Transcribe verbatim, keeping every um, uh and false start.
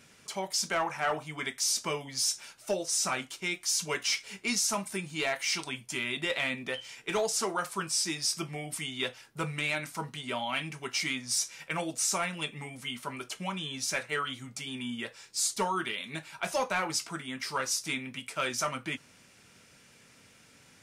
talks about how he would expose false sidekicks, which is something he actually did, and it also references the movie The Man from Beyond, which is an old silent movie from the twenties that Harry Houdini starred in. I thought that was pretty interesting because I'm a big